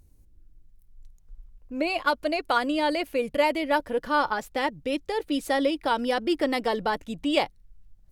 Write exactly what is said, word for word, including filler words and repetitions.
में अपने पानी आह्‌ले फिल्टरै दे रक्ख रखाऽ आस्तै बेहतर फीसा लेई कामयाबी कन्नै गल्ल बात कीती ऐ।